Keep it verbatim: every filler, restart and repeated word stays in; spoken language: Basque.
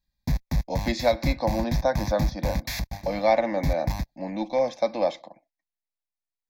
Ofizialki komunistak izan ziren, hogeigarren mendean, munduko estatu asko.